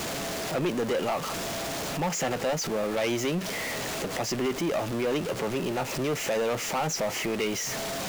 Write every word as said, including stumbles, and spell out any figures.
Amid the deadlock, more senators were raising the possibility of merely approving enough new federal funds for a few days.